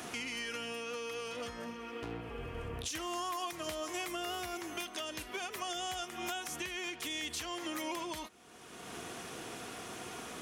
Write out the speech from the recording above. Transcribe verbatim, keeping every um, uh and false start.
جانان من به قلب من نزدیکی چون روح